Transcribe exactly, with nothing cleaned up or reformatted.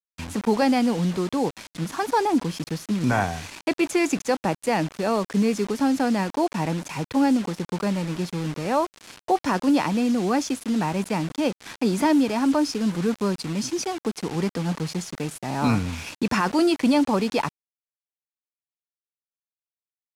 그래서 보관하는 온도도 좀 선선한 곳이 좋습니다. 네. 햇빛을 직접 받지 않고요. 그늘지고 선선하고 바람이 잘 통하는 곳에 보관하는 게 좋은데요. 꽃 바구니 안에 있는 오아시스는 마르지 않게 한 이, 삼 일에 한 번씩은 물을 부어주면 싱싱한 꽃을 오랫동안 보실 수가 있어요. 음. 이 바구니 그냥 버리기